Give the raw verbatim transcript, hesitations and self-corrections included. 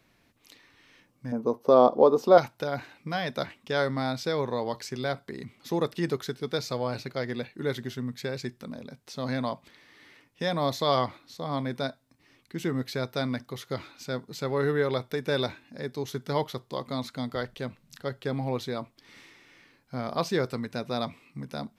Niin tota, voitaisiin lähteä näitä käymään seuraavaksi läpi. Suuret kiitokset jo tässä vaiheessa kaikille yleisökysymyksiä esittäneille. Että se on hienoa, hienoa saa, saa niitä kysymyksiä tänne, koska se, se voi hyvin olla, että itsellä ei tule sitten hoksattua kanskaan kaikkia, kaikkia mahdollisia ää, asioita, mitä täällä, mitä